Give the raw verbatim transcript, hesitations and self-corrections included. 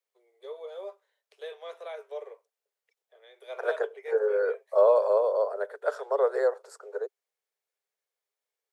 جو هوا تلاقي المايه طلعت بره، يعني انا اتغرقنا كانت قبل كده. اه اه اه انا كانت اخر مره ليا رحت اسكندريه